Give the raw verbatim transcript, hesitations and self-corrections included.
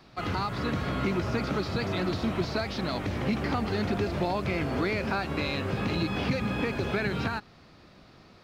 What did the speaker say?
Hobson, he was six for six in the super sectional. He comes into this ball game red hot, Dan, and you couldn't pick a better time.